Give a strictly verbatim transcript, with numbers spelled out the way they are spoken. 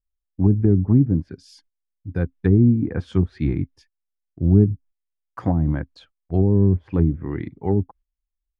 with their grievances that they associate with climate or slavery or